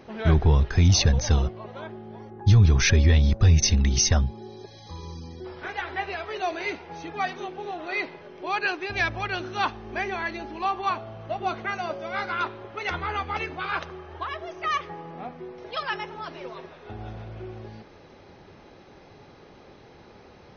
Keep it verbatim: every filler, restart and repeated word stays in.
如果可以选择，又有谁愿意背井离乡？俺家开店味道美，西瓜一个不够贵，保证顶店保证喝，买小二斤送老婆，老婆看到小嘎嘎，回家马上把你夸。花不下啊！你又来买什么对着我？